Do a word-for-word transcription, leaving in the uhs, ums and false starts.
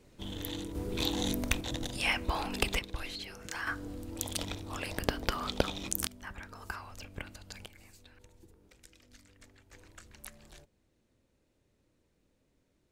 E é bom que depois de usar o líquido todo, dá pra colocar outro produto aqui dentro.